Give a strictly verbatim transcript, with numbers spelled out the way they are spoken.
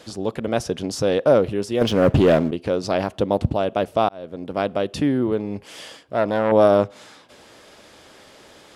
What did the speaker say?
just look at a message and say, oh, here's the engine R P M because I have to multiply it by five and divide by two and I don't know, uh,